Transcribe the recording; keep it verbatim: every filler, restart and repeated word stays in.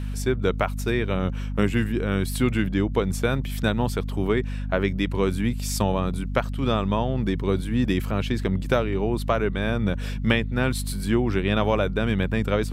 de partir un, un, jeu, un studio de jeux vidéo, pas une scène, puis finalement on s'est retrouvé avec des produits qui se sont vendus partout dans le monde, des produits, des franchises comme Guitar Hero, Spider-Man. Maintenant le studio, j'ai rien à voir là-dedans, mais maintenant il travaille sur